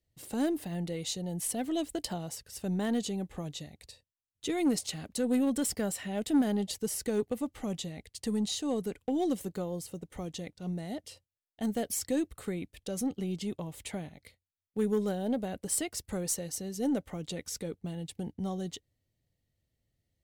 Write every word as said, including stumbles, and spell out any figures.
firm foundation and several of the tasks for managing a project. During this chapter, we will discuss how to manage the scope of a project to ensure that all of the goals for the project are met and that scope creep doesn't lead you off track. We will learn about the six processes in the project scope management knowledge